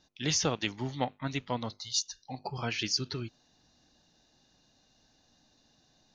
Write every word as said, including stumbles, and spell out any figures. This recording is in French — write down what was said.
L'essor des mouvements indépendantistes encourage les autorités